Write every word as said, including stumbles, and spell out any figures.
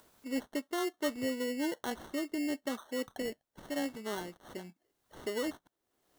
выступал под Лулулу особенной походкой с развальцем, свойственной